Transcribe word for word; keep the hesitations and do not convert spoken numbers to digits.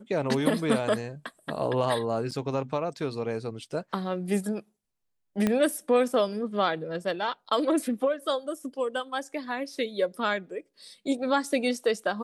Yani oyun bu yani. Allah Allah. Biz o kadar para atıyoruz oraya sonuçta. Aha, bizim bizim de spor salonumuz vardı mesela. Ama spor salonunda spordan başka her şeyi yapardık. İlk bir başta girişte işte